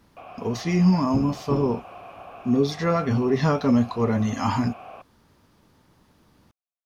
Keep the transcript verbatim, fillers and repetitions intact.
އޮފީހުން އައުމަށްފަހު ނުޒްރާގެ ހުރިހާކަމެއް ކުރަނީ އަހަން